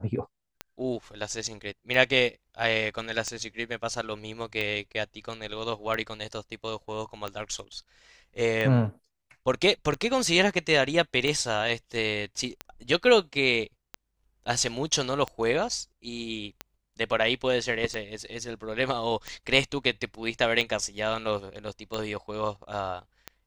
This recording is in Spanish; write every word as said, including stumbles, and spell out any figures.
amigo. Uf, el Assassin's Creed. Mira que eh, con el Assassin's Creed me pasa lo mismo que, que a ti con el God of War y con estos tipos de juegos como el Dark Souls. Em, Mm, ¿por qué, por qué consideras que te daría pereza este? Si- yo creo que hace mucho no lo juegas y de por ahí puede ser ese, ese es el problema. ¿O crees tú que te pudiste haber encasillado en los, en los tipos de videojuegos ah,